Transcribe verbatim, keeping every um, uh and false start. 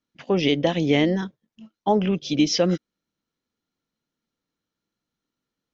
Le projet d'Ariane engloutit les sommes.